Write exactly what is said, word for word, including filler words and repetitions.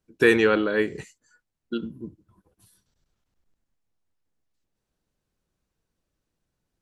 تاني ولا ايه؟